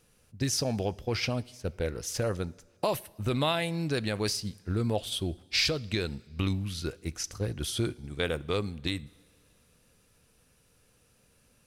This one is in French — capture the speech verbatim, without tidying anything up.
décembre prochain qui s'appelle Servant of the Mind. Eh bien voici le morceau Shotgun Blues, extrait de ce nouvel album des